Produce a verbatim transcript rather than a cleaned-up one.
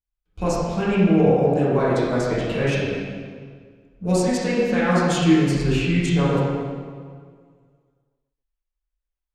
plus plenty more on their way to basic education. While sixteen thousand students is a huge number